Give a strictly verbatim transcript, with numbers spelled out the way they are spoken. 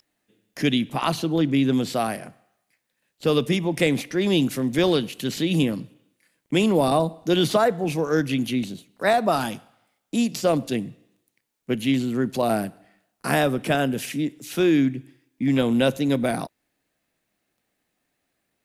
Could he possibly be the Messiah? So the people came streaming from village to see him. Meanwhile, the disciples were urging Jesus, Rabbi, eat something. But Jesus replied, I have a kind of food you know nothing about.